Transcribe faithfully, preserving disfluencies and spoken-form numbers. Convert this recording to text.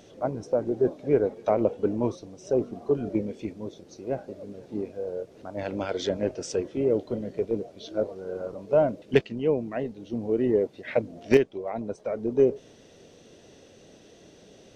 عندنا استعدادات كبيرة تتعلق بالموسم الصيفي الكل بما فيه موسم سياحي بما فيه معناها المهرجانات الصيفية، وكنا كذلك في شهر رمضان. لكن يوم عيد الجمهورية في حد ذاته عندنا استعدادات